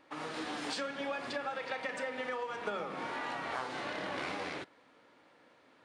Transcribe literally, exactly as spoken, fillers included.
Johnny Walker avec la K T M numéro vingt-deux.